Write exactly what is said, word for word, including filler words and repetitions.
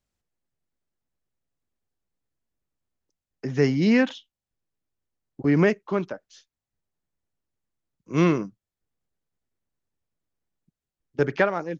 the year we make contact. امم ده بيتكلم عن ايه